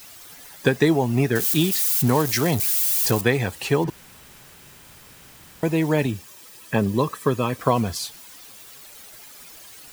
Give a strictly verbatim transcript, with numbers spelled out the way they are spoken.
that they will neither eat nor drink till they have killed. Are they ready, and look for thy promise?